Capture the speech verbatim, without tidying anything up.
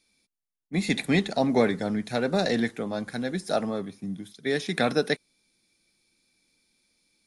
მისი თქმით, ამგვარი განვითარება ელექტრო მანქანების წარმოების ინდუსტრიაში გარდა ტექნოლოგიების